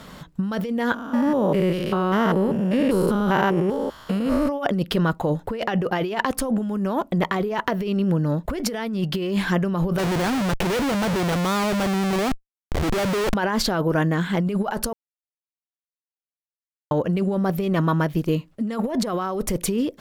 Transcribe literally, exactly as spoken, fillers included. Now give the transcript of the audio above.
Mathĩna nĩ kĩmako. Kwĩ andũ arĩa atongu mũno na arĩa athĩni mũno. Kwĩ njĩra nyingĩ andũ mahũthagĩra makĩgeria mathĩna mao maninwo rĩrĩa andũ maracagũrana nĩguo atongu nĩguo mathĩna mamathire. Naguo nja wa ũteti